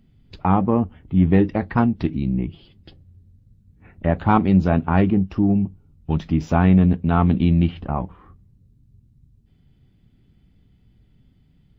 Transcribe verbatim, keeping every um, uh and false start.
Aber die Welt erkannte ihn nicht. Er kam in sein Eigentum, und die Seinen nahmen ihn nicht auf.